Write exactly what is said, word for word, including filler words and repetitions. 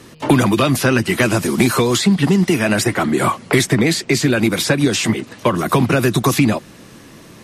Una mudanza, la llegada de un hijo o simplemente ganas de cambio. Este mes es el aniversario Schmidt. Por la compra de tu cocina